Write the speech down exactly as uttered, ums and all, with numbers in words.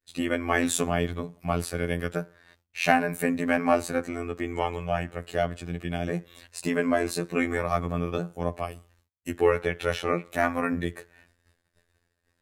Steven മൈൽസുമായിരുന്നു മത്സര രംഗത്ത്. Shannon ഫെൻഡിമാൻ മത്സരത്തിൽ നിന്ന് പിൻവാങ്ങുന്നതായി പ്രഖ്യാപിച്ചതിന് പിന്നാലെ സ്റ്റീവൻ മൈൽസ് പ്രീമിയർ ആകുമെന്നത് ഉറപ്പായി. ഇപ്പോഴത്തെ ട്രഷറർ കാമറൺ ഡിക്ക്